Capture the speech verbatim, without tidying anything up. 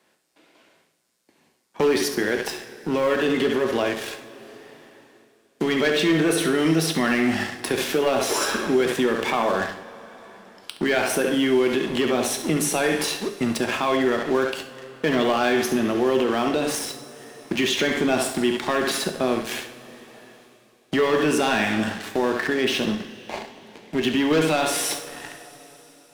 Holy Spirit, Lord and giver of life, we invite you into this room this morning to fill us with your power. We ask that you would give us insight into how you're at work in our lives and in the world around us. Would you strengthen us to be part of your design for creation? Would you be with us